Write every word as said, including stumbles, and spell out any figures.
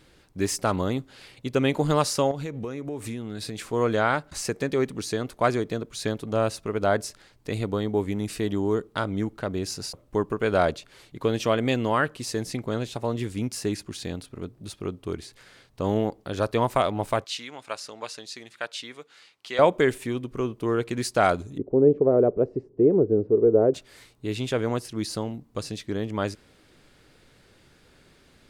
desse tamanho, e também com relação ao rebanho bovino, né? Se a gente for olhar, setenta e oito por cento, quase oitenta por cento das propriedades tem rebanho bovino inferior a mil cabeças por propriedade. E quando a gente olha menor que cento e cinquenta, a gente está falando de vinte e seis por cento dos produtores. Então, já tem uma, uma fatia, uma fração bastante significativa, que é o perfil do produtor aqui do estado. E quando a gente vai olhar para sistemas dentro da propriedade, e a gente já vê uma distribuição bastante grande, mais